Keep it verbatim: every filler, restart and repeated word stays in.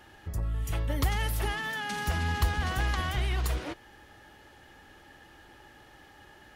The last time